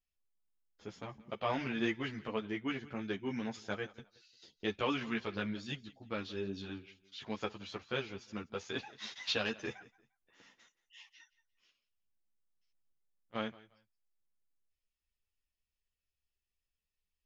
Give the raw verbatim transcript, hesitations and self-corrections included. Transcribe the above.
C'est ça. Bah, par exemple, les Lego, j'ai une période de Lego, j'ai fait plein de Lego, maintenant ça s'est arrêté. Il y a une période où je voulais faire de la musique, du coup, bah, j'ai j'ai- j'ai commencé à faire du solfège, ça s'est mal passé, j'ai arrêté. Ouais.